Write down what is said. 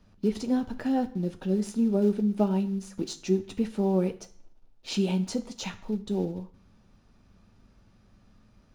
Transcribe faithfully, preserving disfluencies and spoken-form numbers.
Lifting up a curtain of closely woven vines which drooped before it, she entered the chapel door.